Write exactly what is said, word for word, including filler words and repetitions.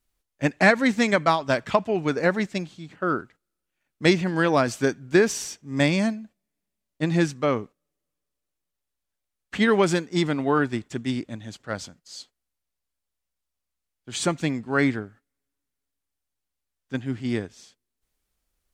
And everything about that, coupled with everything he heard, made him realize that this man in his boat, Peter wasn't even worthy to be in his presence. There's something greater than who he is.